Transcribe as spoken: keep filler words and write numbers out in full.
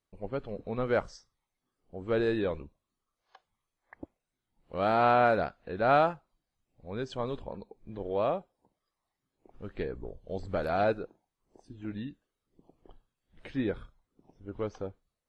Donc en fait, on, on inverse. On veut aller ailleurs, nous. Voilà. Et là, on est sur un autre endroit. Ok, bon, on se balade. C'est joli. Clear. Ça fait quoi ça?